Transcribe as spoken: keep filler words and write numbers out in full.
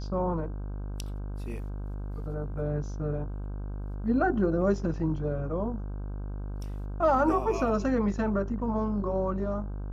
persone. Sì. Potrebbe essere. Villaggio, devo essere sincero. Ah, no, no. Questa lo sai che mi sembra tipo Mongolia.